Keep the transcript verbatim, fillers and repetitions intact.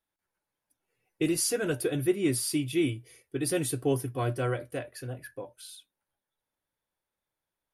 It is similar to Nvidia's C G, but is only supported by DirectX and Xbox.